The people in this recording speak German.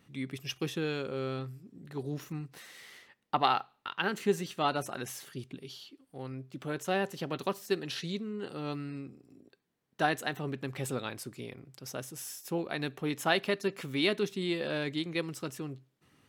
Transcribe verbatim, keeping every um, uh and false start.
die üblichen Sprüche äh, gerufen. Aber an und für sich war das alles friedlich. Und die Polizei hat sich aber trotzdem entschieden, ähm, da jetzt einfach mit einem Kessel reinzugehen. Das heißt, es zog eine Polizeikette quer durch die äh, Gegendemonstration